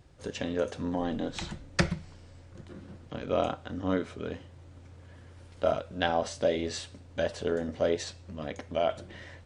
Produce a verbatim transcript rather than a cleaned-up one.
To change that to minus, like that, and hopefully that now stays better in place like that.